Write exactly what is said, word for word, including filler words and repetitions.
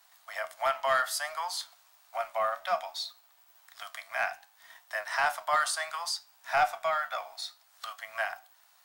We have one bar of singles, one bar of doubles, looping that. Then half a bar of singles, half a bar of doubles, looping that.